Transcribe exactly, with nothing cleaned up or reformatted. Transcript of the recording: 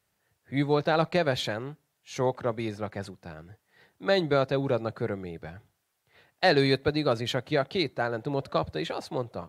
Hű voltál a kevesen, sokra bízlak ezután. Menj be a te uradnak örömébe. Előjött pedig az is, aki a két talentumot kapta, és azt mondta,